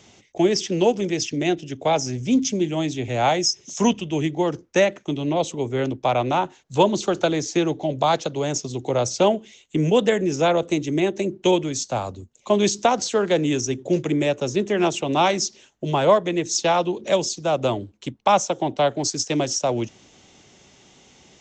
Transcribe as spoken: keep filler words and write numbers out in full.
Com este novo investimento de quase vinte milhões de reais, fruto do rigor técnico do nosso governo Paraná, vamos fortalecer o combate a doenças do coração e modernizar o atendimento em todo o Estado. Quando o Estado se organiza e cumpre metas internacionais, o maior beneficiado é o cidadão, que passa a contar com o sistema de saúde.